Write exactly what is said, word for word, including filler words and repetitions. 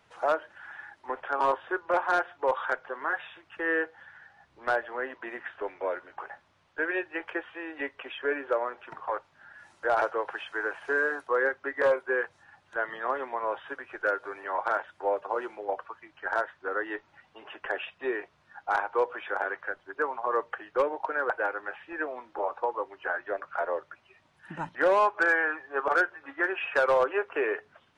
پس متناسب هست با خط مشی که مجموعه بریکس دنبال میکنه. ببینید یک کسی، یک کشوری زمانی که میخواد به اهدافش برسه باید بگرده زمینهای مناسبی که در دنیا هست، بادهای موافقی که هست برای اینکه کشتی اهدافش رو حرکت بده اونها رو پیدا بکنه و در مسیر اون بادها و اون جریان قرار بگیره. یا به عبارت دیگری شرایط